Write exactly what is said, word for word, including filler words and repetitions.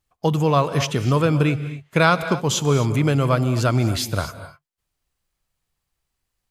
Odvolal ešte v novembri, krátko po svojom vymenovaní za ministra.